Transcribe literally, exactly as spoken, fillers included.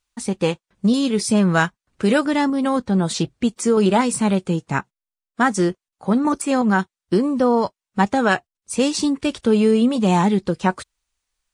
せて、ニールセンは、プログラムノートの執筆を依頼されていた。まず、根物用が、運動、または、精神的という意味であると脚